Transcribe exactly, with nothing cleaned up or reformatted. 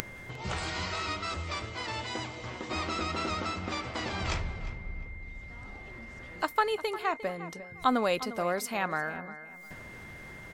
A funny thing happened on the way to Thor's hammer.